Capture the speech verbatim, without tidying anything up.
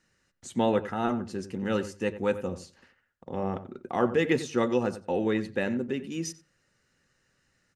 smaller conferences can really stick with us. Uh, our biggest struggle has always been the Big East.